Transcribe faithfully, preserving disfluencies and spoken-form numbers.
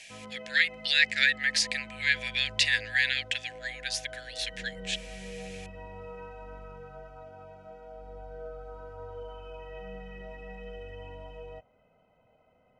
A bright, black-eyed Mexican boy of about ten ran out to the road as the girls approached.